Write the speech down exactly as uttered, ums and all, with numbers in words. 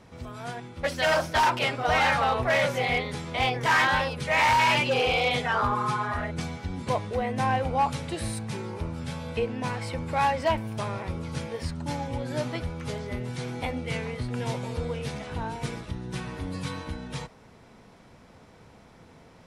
We're still stuck in Palermo prison, and time keeps dragging on. But when I walk to school, in my surprise I find the school was a big prison, and there is no way to hide.